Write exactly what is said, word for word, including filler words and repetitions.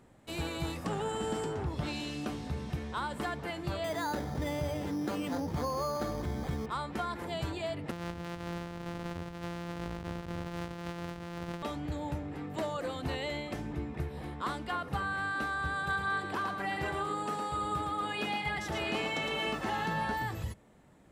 Ազատ են երազներն իմ ու քո, անվախ է երկոնում որոնեն, անկապանք ապրելու երաշխիքը։